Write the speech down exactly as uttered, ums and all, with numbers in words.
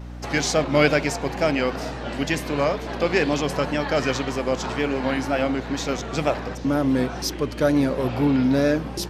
Pierwsze moje takie spotkanie od dwudziestu lat. Kto wie, może ostatnia okazja, żeby zobaczyć wielu moich znajomych. Myślę, że warto. Mamy spotkanie ogólne z